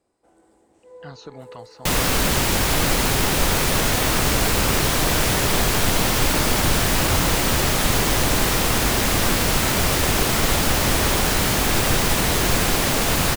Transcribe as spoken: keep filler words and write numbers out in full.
Un second ensemble.